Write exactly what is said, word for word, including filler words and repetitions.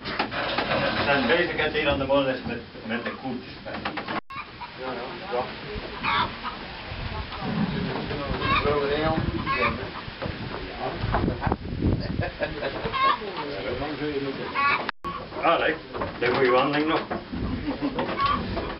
We zijn bezig het hier aan de molen is met, met de koetjes. Ja, ja, ja. Ah, leuk. De goede wandeling nog.